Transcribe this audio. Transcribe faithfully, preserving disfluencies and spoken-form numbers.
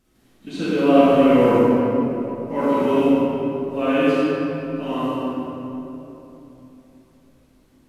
Just as a lot of your portable lights on.